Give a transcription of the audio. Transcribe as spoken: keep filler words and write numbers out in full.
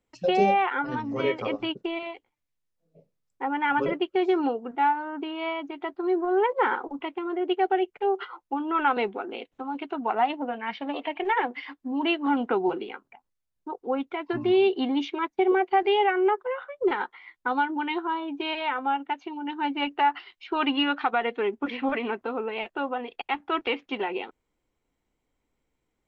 আজকে সাথে হ্যাঁ, আমাদের ঘরের খাবার। এদিকে তার মানে আমাদের বলো। এদিকে ওই যে মুগ ডাল দিয়ে যেটা তুমি বললে না, ওটাকে আমাদের এদিকে আবার একটু অন্য নামে বলে। তোমাকে তো বলাই হলো না, আসলে এটাকে না মুড়ি ঘন্ট বলি আমরা। তো ওইটা যদি হুম, ইলিশ মাছের মাথা দিয়ে রান্না করা হয় না, আমার মনে হয় যে, আমার কাছে মনে হয় যে একটা স্বর্গীয় খাবারে পরি- পরিণত হলো। এত মানে এত টেস্টি লাগে।